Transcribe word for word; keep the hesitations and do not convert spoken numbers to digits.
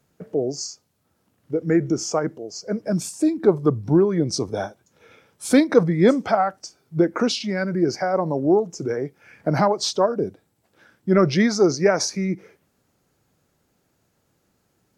disciples that made disciples. And, and think of the brilliance of that. Think of the impact that Christianity has had on the world today and how it started. You know, Jesus, yes, he